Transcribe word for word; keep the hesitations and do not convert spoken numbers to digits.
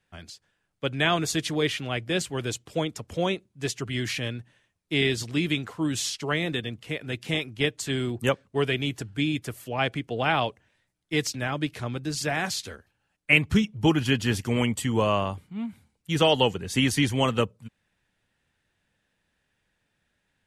lines. But now in a situation like this where this point-to-point distribution is leaving crews stranded and can't, they can't get to yep. where they need to be to fly people out, it's now become a disaster. And Pete Buttigieg is going to uh, – he's all over this. He's, he's one of the –